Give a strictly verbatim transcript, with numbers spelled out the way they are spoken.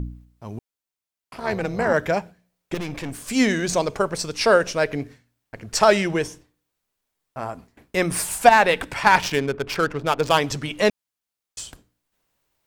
Now, time in America getting confused on the purpose of the church, and I can I can tell you with uh, emphatic passion that the church was not designed to be any.